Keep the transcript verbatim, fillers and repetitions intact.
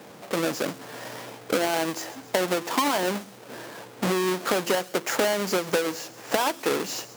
And over time, we project the trends of those factors